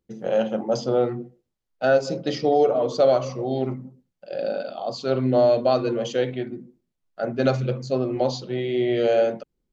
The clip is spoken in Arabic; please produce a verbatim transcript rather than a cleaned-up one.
في آخر مثلا آه، ست شهور أو سبع شهور، آه، عاصرنا بعض المشاكل عندنا في الاقتصاد المصري. آه،